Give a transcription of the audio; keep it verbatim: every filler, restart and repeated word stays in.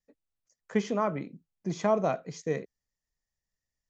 Kışın abi dışarıda işte